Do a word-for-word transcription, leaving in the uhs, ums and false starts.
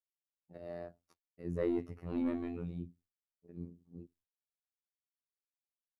آه، زي تكريما منه ليه.